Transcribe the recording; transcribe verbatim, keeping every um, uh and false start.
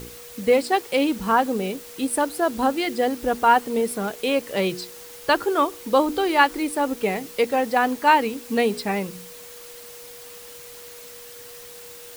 देशक एहि भागमे ई सबसँ भव्य जलप्रपातमे सँ एक अछि, तखनो बहुतो यात्रीसभकेँ एकर जानकारी नहि छनि।